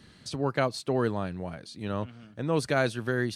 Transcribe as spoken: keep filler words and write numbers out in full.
to work out storyline wise, you know, mm-hmm. and those guys are very